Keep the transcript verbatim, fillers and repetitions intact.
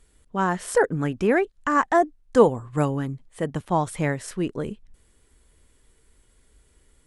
"Why, certainly, dearie. I adore rowing," said the false hare sweetly.